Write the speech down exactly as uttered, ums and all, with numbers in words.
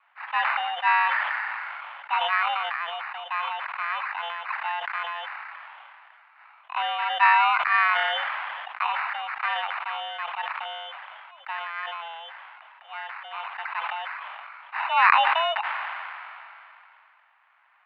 Yeah, I think